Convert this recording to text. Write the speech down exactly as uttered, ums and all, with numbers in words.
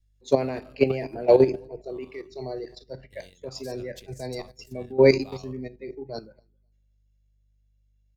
Botswana, Kenia, Malawi, Mozambique, Somalia, Sudafrica, Suazilandia, Tanzania, Zimbabue y posiblemente Uganda.